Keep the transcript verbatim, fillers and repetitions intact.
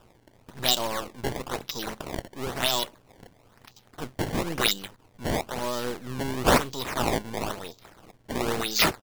that are difficult to look at without pretending or simplified model. Whereas